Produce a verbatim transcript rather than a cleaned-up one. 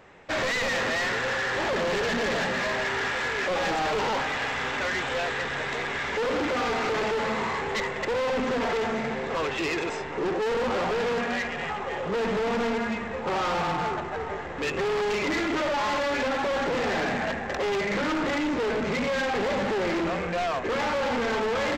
thirty seconds. Oh, Jesus. Mid-morning. Mid-morning. Number ten. A two piece of G M history. Oh, no.